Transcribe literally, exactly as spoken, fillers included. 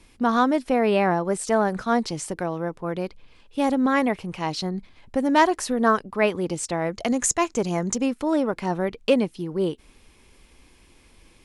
Mohamed Ferreira was still unconscious, the girl reported. He had a minor concussion, but the medics were not greatly disturbed and expected him to be fully recovered in a few weeks.